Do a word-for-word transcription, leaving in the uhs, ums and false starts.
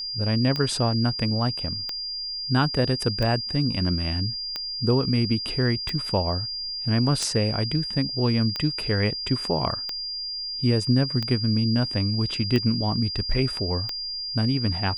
that I never saw nothing like him. Not that it's a bad thing in a man, though it may be carried too far, and I must say I do think William do carry it too far. He has never given me nothing which he didn't want me to pay for, not even half